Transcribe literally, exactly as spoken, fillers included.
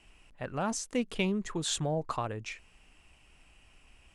At last they came to a small cottage.